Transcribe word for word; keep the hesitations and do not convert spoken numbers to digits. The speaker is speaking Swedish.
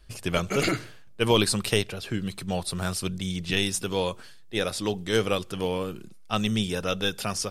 eventet. Det var liksom caterat hur mycket mat som helst. Det var D Js, det var deras logga överallt. Det var animerade trans-